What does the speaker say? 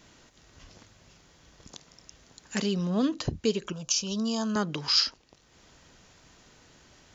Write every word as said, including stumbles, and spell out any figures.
ремонт переключения на душ